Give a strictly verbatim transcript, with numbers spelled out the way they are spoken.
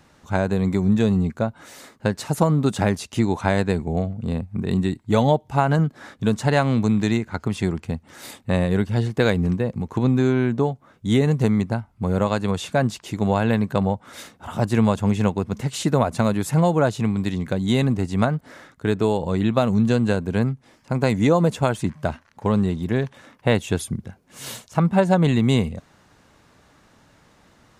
가야 되는 게 운전이니까 사실 차선도 잘 지키고 가야 되고, 예. 근데 이제 영업하는 이런 차량분들이 가끔씩 이렇게, 예, 이렇게 하실 때가 있는데, 뭐 그분들도 이해는 됩니다. 뭐 여러 가지 뭐 시간 지키고 뭐 하려니까 뭐 여러 가지로 뭐 정신없고, 뭐 택시도 마찬가지로 생업을 하시는 분들이니까 이해는 되지만 그래도 일반 운전자들은 상당히 위험에 처할 수 있다. 그런 얘기를 해 주셨습니다. 삼팔삼일 님이